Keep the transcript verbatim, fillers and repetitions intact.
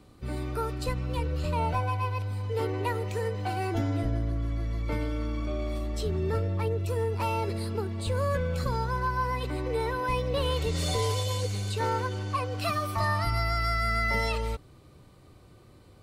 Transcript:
Cô chấp nhận hết nên đau thương em nhiều, chỉ mong anh thương em một chút thôi. Nếu anh đi thì xin cho em theo dõi.